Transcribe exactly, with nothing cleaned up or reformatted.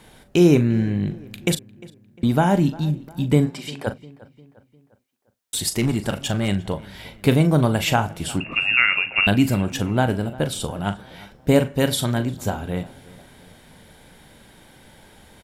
e, e i vari identificatori, sistemi di tracciamento che vengono lasciati sul analizzano il cellulare della persona per personalizzare